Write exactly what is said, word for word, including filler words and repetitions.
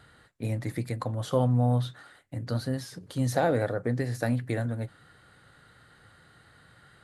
identifiquen cómo somos. Entonces, quién sabe, de repente se están inspirando en